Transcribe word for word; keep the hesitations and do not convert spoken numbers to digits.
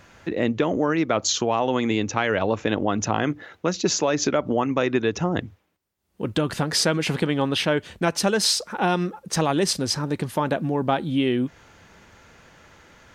And don't worry about swallowing the entire elephant at one time. Let's just slice it up one bite at a time. Well, Doug, thanks so much for coming on the show. Now, tell us, um, tell our listeners how they can find out more about you.